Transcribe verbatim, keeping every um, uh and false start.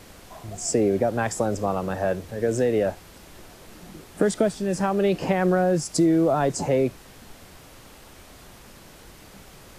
Let's see, we got Max Lensmont on my head. There goes Zadia. First question is, how many cameras do I take